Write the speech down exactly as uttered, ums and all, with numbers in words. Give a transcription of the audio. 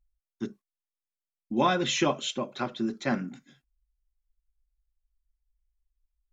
The, why the shot stopped after the tenth